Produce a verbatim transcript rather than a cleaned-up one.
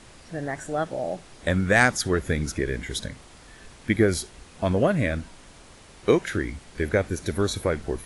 to the next level. And that's where things get interesting. Because on the one hand, Oaktree, they've got this diversified portfolio.